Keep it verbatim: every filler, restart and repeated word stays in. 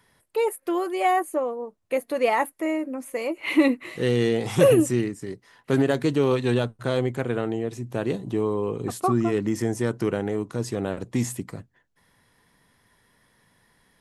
¿Qué estudias o qué estudiaste? No sé. Eh, sí, sí. Pues mira que yo, yo ya acabé mi carrera universitaria. Yo ¿A poco? estudié licenciatura en educación artística.